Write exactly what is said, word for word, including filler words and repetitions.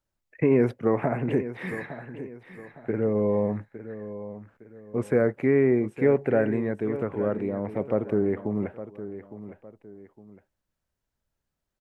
Sí, es probable. Pero, o sea, ¿qué, qué otra línea te gusta jugar, digamos, aparte de jungla?